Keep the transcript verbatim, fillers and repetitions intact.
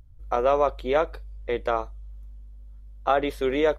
adabakiak eta hari zuriak